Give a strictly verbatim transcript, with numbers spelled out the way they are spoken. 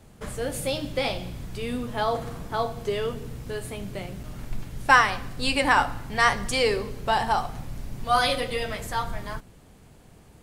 So the same thing. Do, help, help, do. They're the same thing. Fine, you can help. Not do, but help. Well, I either do it myself or not.